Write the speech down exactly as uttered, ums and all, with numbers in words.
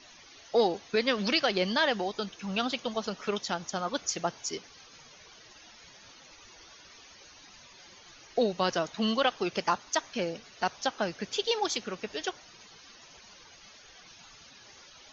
어, 왜냐면 우리가 옛날에 먹었던 경양식 돈가스는 그렇지 않잖아. 그치? 맞지? 오, 맞아. 동그랗고 이렇게 납작해. 납작하게. 그 튀김옷이 그렇게 뾰족,